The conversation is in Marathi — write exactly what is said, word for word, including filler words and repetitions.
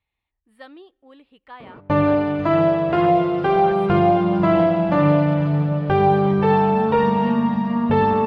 जमी उल हिकाया